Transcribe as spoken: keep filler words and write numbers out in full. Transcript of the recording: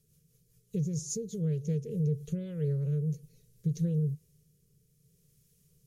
It is situated in the prairie land between